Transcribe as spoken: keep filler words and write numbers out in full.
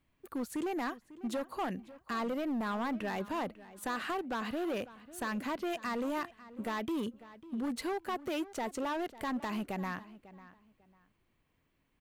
ᱠᱩᱥᱤ ᱞᱮᱱᱟ ᱡᱚᱠᱷᱚᱱ ᱟᱞᱮᱨᱮᱱ ᱱᱟᱣᱟ ᱰᱨᱟᱭᱵᱷᱟᱨ ᱥᱟᱦᱟᱨ ᱵᱟᱦᱨᱮ ᱨᱮ ᱥᱟᱸᱜᱷᱟᱨ ᱨᱮ ᱟᱞᱮᱭᱟᱜ ᱜᱟᱹᱰᱤ ᱵᱩᱡᱷᱟᱹᱣ ᱠᱟᱛᱮᱭ ᱪᱟᱪᱞᱟᱣᱮᱫ ᱠᱟᱱ ᱛᱟᱦᱮᱸ ᱠᱟᱱᱟ ᱾